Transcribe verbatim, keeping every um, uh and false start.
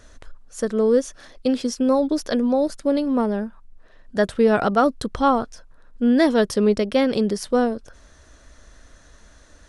said Louis, in his noblest and most winning manner, "that we are about to part, never to meet again in this world."